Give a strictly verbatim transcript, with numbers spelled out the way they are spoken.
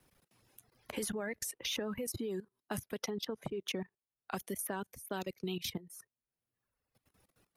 His works show his view of potential future of the South Slavic nations.